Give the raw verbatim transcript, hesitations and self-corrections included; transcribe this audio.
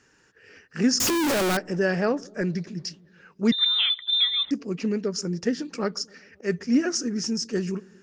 risking their, their health and dignity. With the procurement of sanitation trucks, a clear servicing schedule